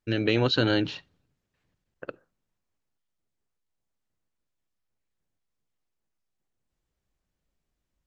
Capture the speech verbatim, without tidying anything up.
É bem emocionante.